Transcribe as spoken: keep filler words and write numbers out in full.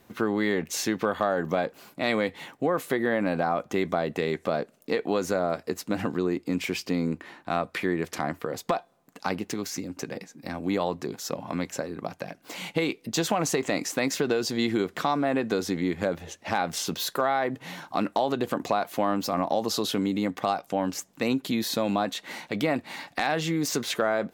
super weird, super hard. But anyway, we're figuring it out day by day. But it was a, it's been a really interesting uh, period of time for us. But I get to go see him today. Yeah, we all do. So I'm excited about that. Hey, just want to say thanks. Thanks for those of you who have commented, those of you who have, have subscribed on all the different platforms, on all the social media platforms. Thank you so much. Again, as you subscribe,